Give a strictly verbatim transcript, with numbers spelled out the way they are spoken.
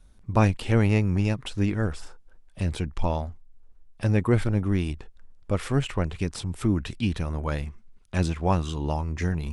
"By carrying me up to the earth," answered Paul. And the Griffin agreed, but first went to get some food to eat on the way, as it was a long journey.